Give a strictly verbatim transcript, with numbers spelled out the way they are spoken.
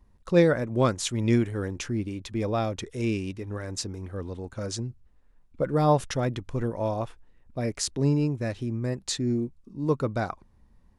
Claire at once renewed her entreaty to be allowed to aid in ransoming her little cousin, but Ralph tried to put her off by explaining that he meant to look about.